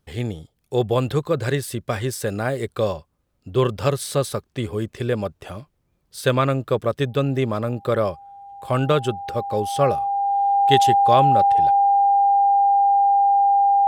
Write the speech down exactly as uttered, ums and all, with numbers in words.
ବାହିନୀ ଓ ବନ୍ଧୁକଧାରୀ ସିପାହୀ ସେନା ଏକ ଦୁର୍ଦ୍ଧର୍ଷ ଶକ୍ତି ହୋଇଥିଲେ ମଧ୍ୟ, ସେମାନଙ୍କ ପ୍ରତିଦ୍ୱନ୍ଦ୍ୱୀମାନଙ୍କର ଖଣ୍ଡଯୁଦ୍ଧ କୌଶଳ କିଛି କମ୍ ନଥିଲା ।